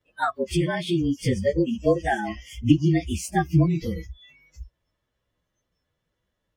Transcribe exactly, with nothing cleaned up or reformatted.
Včera si cez webový portál vidíme i stav monitoru.